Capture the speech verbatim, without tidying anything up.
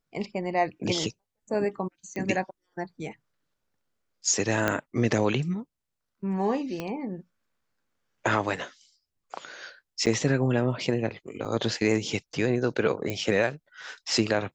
en general, en el Dije, proceso de conversión de di- la comida en energía. ¿será metabolismo? Muy bien. Ah, bueno. Si esa era como la más general. Lo otro sería digestión y todo, pero en general, sí, la